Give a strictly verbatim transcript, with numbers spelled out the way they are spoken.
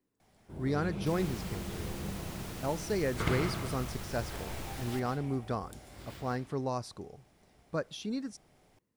Rihanna joined his campaign. El Sayed's race was unsuccessful, and Rihanna moved on, applying for law school. But she needed